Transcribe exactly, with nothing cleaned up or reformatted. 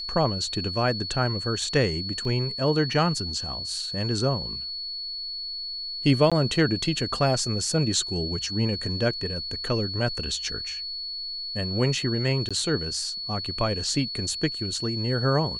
promised to divide the time of her stay between Elder Johnson's house and his own. He volunteered to teach a class in the Sunday school which Rena conducted at the Colored Methodist Church, and when she remained to service, occupied a seat conspicuously near her own.